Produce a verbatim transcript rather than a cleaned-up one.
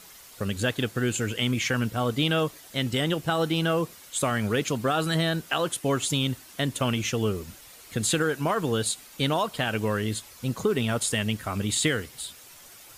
From executive producers Amy Sherman-Palladino and Daniel Palladino, starring Rachel Brosnahan, Alex Borstein, and Tony Shalhoub. Consider it marvelous in all categories, including Outstanding Comedy Series.